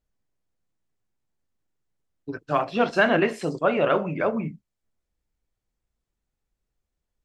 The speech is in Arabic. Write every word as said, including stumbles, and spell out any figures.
سبعتاشر سنه، لسه صغير قوي قوي.